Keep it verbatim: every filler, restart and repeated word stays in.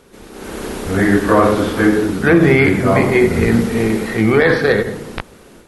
I think across the states. In the in, in, in U S A,